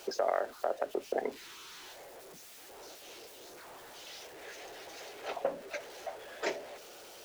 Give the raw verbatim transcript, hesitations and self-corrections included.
are, that type of thing.